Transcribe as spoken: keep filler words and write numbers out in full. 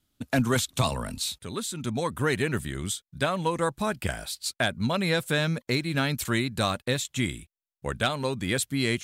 and risk tolerance. To listen to more great interviews, download our podcasts at money f m eight nine three dot s g or download the S B H